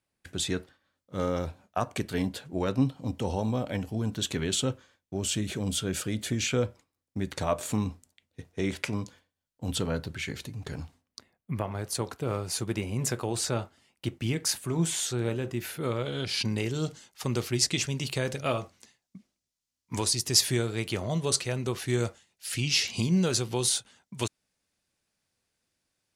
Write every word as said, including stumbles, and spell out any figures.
passiert, äh, abgetrennt worden. Und da haben wir ein ruhendes Gewässer, wo sich unsere Friedfischer mit Karpfen, Hechteln und so weiter beschäftigen können. Wenn man jetzt sagt, so wie die Enns, ein großer Gebirgsfluss, relativ äh, schnell von der Fließgeschwindigkeit, äh, was ist das für eine Region? Was kehren da für Fisch hin? Also was, was